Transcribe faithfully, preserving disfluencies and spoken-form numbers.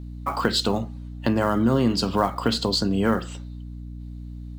Rock crystal, and there are millions of rock crystals in the earth.